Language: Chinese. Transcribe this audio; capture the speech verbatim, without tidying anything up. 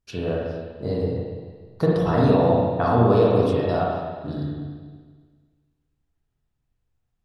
是呃跟团游，然后我也会觉得，嗯。